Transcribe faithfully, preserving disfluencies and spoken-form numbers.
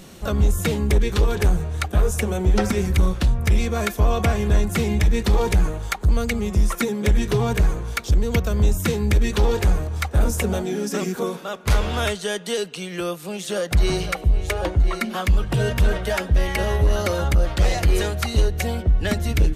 I'm missing, baby, go down. Dance to my music, oh. Three by four by nineteen, baby, go down. Come on, give me this thing, baby, go down. Show me what I'm missing, baby, go down. Dance to my music, oh. Mama Jade, kilo fun Jade. I'm a do do down below, but I don't see a thing, ninety